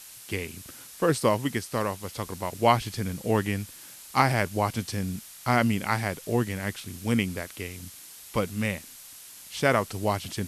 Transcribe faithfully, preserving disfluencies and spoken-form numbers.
game. First off, we could start off by talking about Washington and Oregon. I had Washington, I mean, I had Oregon actually winning that game. But man, shout out to Washington